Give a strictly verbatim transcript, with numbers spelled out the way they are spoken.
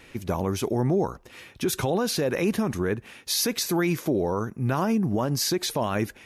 five dollars or more. Just call us at eight hundred, six three four, nine one six five